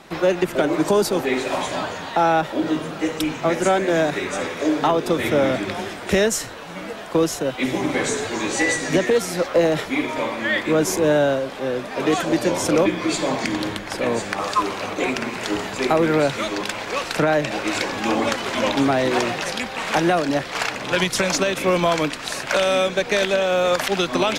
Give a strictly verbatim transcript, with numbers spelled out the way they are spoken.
Very difficult because of uh, I would run uh, out of uh, pace because uh, the pace uh, was uh, a little bit slow. So I will uh, try my alone. Yeah. Let me translate for a moment. Uh, Bekele vond het te lang.